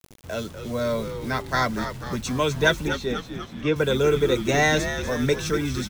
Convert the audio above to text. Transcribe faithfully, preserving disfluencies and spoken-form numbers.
Uh, well, not probably, but you most definitely should give it a little bit of gas, or make sure you just